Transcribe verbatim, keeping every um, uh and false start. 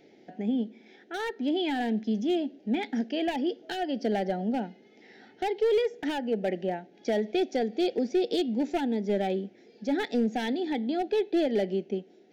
नहीं, आप यहीं आराम कीजिए, मैं अकेला ही आगे चला जाऊंगा। हरक्यूलिस आगे बढ़ गया। चलते चलते उसे एक गुफा नजर आई जहां इंसानी हड्डियों के ढेर लगे थे।